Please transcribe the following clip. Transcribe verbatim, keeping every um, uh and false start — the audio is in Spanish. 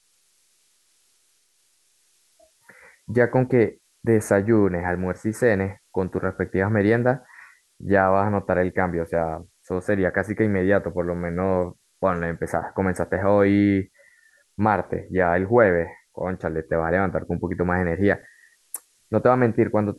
Ya con que desayunes, almuerces y cenes con tus respectivas meriendas, ya vas a notar el cambio. O sea, eso sería casi que inmediato, por lo menos, bueno, empezás, comenzaste hoy martes, ya el jueves, cónchale, te vas a levantar con un poquito más de energía. No te voy a mentir, cuando